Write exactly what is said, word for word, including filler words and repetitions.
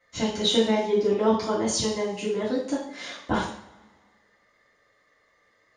Fait chevalier de l'Ordre national du Mérite par